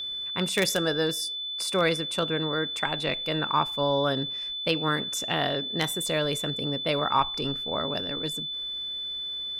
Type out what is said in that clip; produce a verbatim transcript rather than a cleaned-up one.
I'm sure some of those stories of children were tragic and awful, and they weren't uh, necessarily something that they were opting for, whether it was